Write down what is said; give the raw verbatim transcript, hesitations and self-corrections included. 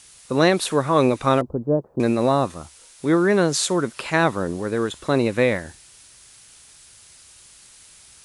The lamps were hung upon a projection in the lava. We were in a sort of cavern where there was plenty of air.